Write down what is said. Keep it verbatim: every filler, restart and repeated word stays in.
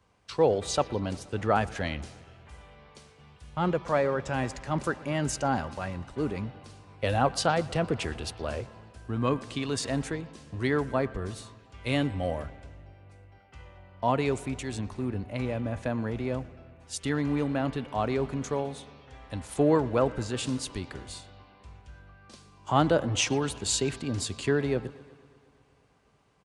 Control supplements the drivetrain. Honda prioritized comfort and style by including an outside temperature display, remote keyless entry, rear wipers, and more. Audio features include an A M F M radio, steering wheel mounted audio controls, and four well-positioned speakers. Honda ensures the safety and security of its